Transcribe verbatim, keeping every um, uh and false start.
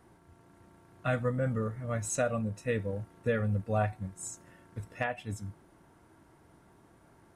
I remember how I sat on the table, there in the blackness, with patches of